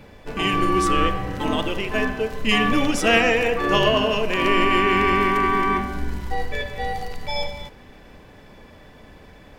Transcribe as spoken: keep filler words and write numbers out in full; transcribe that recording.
Il nous est, roulant de rirette, il nous est donné.